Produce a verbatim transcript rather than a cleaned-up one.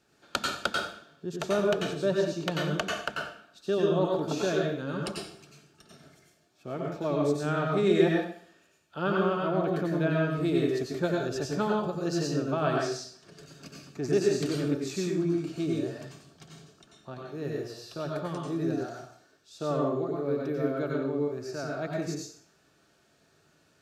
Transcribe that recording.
Just probe it as best you can. Still an awkward shape now. So I'm close. Now here, I'm, I want to come down here to cut this. I can't put this in the vise because this is going to be too weak here, like this. So I can't do that. So what do I do? I've got to work this out. I can